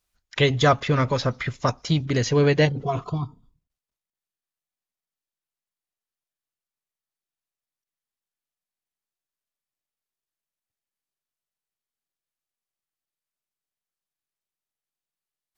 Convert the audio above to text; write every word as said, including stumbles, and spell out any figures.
che è già più una cosa più fattibile. Se vuoi vedere qualcosa.